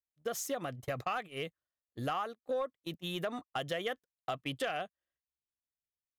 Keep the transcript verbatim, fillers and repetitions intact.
शब्दस्य मध्यभागे लाल् कोट् इतीदम् अजयत् अपि च